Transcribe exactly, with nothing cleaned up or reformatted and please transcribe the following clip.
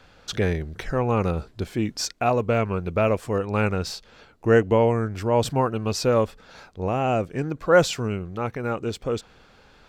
Game. Carolina defeats Alabama in the battle for Atlantis. Greg Barnes, Ross Martin, and myself live in the press room knocking out this post.